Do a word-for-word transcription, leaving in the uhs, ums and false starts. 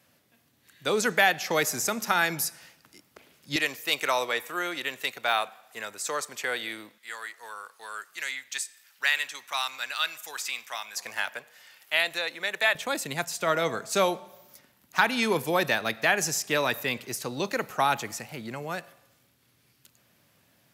Those are bad choices. Sometimes you didn't think it all the way through. You didn't think about, you know, the source material. You, or, or, or you know, you just ran into a problem, an unforeseen problem. This can happen, and uh, you made a bad choice, and you have to start over. So, how do you avoid that? Like, that is a skill, I think, is to look at a project and say, hey, you know what?